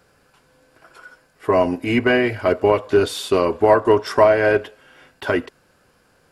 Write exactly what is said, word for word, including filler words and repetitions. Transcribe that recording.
from eBay. I bought this uh, Vargo Triad Titanium